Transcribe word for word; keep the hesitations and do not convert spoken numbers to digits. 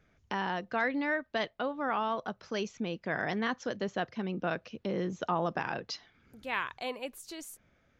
a gardener, but overall a placemaker. And that's what this upcoming book is all about. Yeah. And it's just,